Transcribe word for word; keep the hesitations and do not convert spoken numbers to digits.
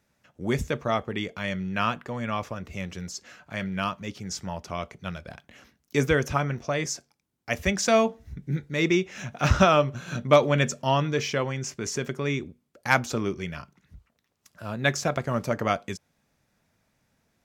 With the property, I am not going off on tangents. I am not making small talk, none of that. Is there a time and place? I think so, maybe. Um, but when it's on the showing specifically, absolutely not. Uh, next topic I want to talk about is